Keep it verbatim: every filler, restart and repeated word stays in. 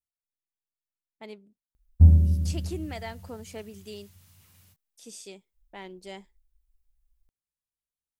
Hani çekinmeden konuşabildiğin kişi bence.